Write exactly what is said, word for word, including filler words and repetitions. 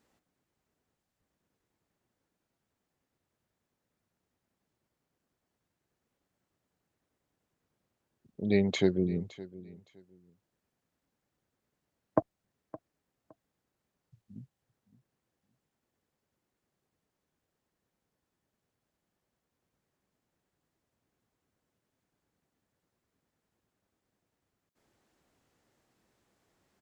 The interview. interview. interview.